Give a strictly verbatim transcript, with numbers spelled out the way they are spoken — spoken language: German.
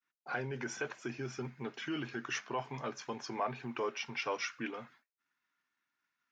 Einige Sätze hier sind natürlicher gesprochen als von so manchem deutschen Schauspieler.